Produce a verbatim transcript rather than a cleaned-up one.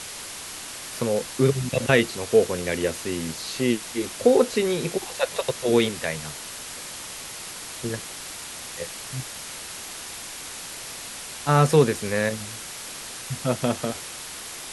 そのうどんが第一の候補になりやすいし、高知に行こうとしたらちょっと遠いみたいな。になってああ、そうですね。